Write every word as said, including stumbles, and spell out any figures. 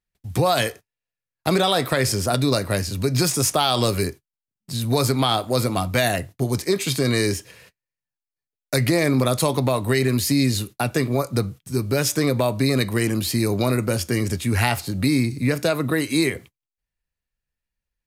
But I mean, I like Crisis. I do like Crisis, but just the style of it just wasn't my wasn't my bag. But what's interesting is, again, when I talk about great M Cs, I think what the the best thing about being a great M C, or one of the best things that you have to be, you have to have a great ear.